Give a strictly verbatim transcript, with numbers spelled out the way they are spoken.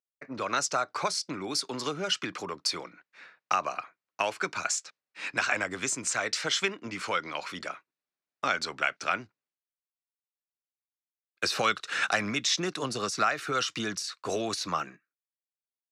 Donnerstag kostenlos unsere Hörspielproduktion. Aber aufgepasst. Nach einer gewissen Zeit verschwinden die Folgen auch wieder. Also bleibt dran. Es folgt ein Mitschnitt unseres Live-Hörspiels Großmann.